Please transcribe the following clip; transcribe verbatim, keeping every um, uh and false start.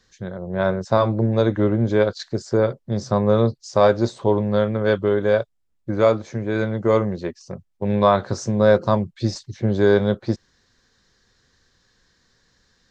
düşünüyorum. Yani sen bunları görünce açıkçası insanların sadece sorunlarını ve böyle güzel düşüncelerini görmeyeceksin. Bunun arkasında yatan pis düşüncelerini, pis